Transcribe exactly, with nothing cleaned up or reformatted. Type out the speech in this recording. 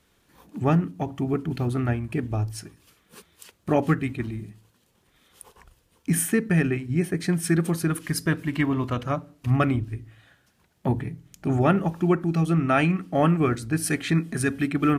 One October two thousand nine के बाद से प्रॉपर्टी के लिए। इससे पहले ये सेक्शन सिर्फ और सिर्फ किस पे एप्लीकेबल होता था? मनी पे। ओके, तो one October two thousand nine onwards this section is applicable on